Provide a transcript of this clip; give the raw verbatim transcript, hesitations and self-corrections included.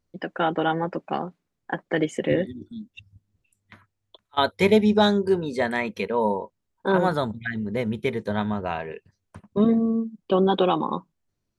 とかドラマとかあったりすうんうんる？うん。あ、テレビ番組じゃないけど、うん。Amazon プライムで見てるドラマがある。うーん。どんなドラマ？